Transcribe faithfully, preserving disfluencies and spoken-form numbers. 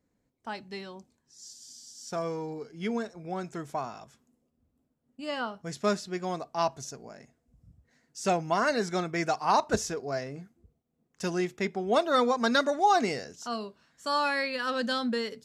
type deal. So you went one through five. Yeah. We're supposed to be going the opposite way. So mine is going to be the opposite way to leave people wondering what my number one is. Oh, sorry, I'm a dumb bitch.